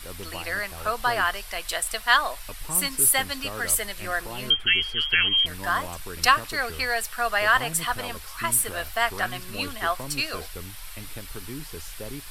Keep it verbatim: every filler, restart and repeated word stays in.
leader in probiotic digestive health. Since seventy percent of your immune your gut, Doctor Ohhira's probiotics have an impressive effect on immune health too. And can produce a steady